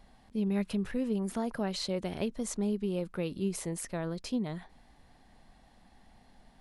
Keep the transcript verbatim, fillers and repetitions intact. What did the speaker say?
The American provings likewise show that APIS may be of great use in scarlatina.